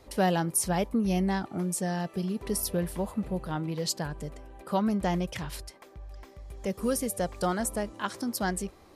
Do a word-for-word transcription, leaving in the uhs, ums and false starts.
weil am zweiten Jänner unser beliebtes zwölf-Wochen-Programm wieder startet. Komm in deine Kraft. Der Kurs ist ab Donnerstag, achtundzwanzigsten